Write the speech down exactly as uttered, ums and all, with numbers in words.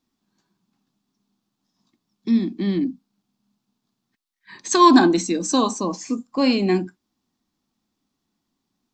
うんうん。そうなんですよ。そうそう、すっごいなんか